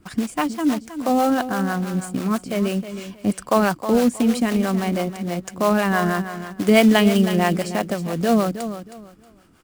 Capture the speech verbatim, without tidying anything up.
מכניסה שם את כל המשימות שלי, את כל הקורסים שאני לומדת, ואת כל הדדליינים להגשת עבודות.